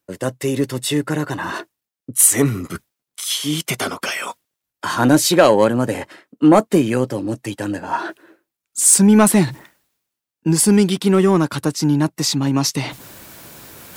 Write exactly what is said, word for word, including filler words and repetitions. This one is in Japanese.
歌っている途中からかな。全部聞いてたのかよ。話が終わるまで待っていようと思っていたんだが。すみません。盗み聞きのような形になってしまいまして。